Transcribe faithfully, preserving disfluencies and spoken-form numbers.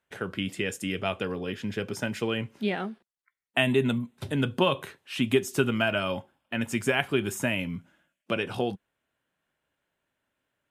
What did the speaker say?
her P T S D about their relationship, essentially. Yeah. And in the in the book, she gets to the meadow, and it's exactly the same, but it holds